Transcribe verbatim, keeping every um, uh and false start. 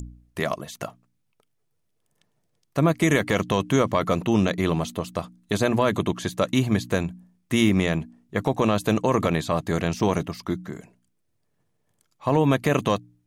Potentiaalista. Tämä kirja kertoo työpaikan tunneilmastosta ja sen vaikutuksista ihmisten, tiimien ja kokonaisten organisaatioiden suorituskykyyn. Haluamme kertoa